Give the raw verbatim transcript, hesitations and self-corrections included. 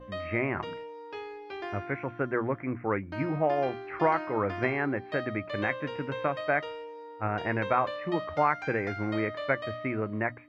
jammed. Officials said they're looking for a U-Haul truck or a van that's said to be connected to the suspect. Uh, and about two o'clock today is when we expect to see the next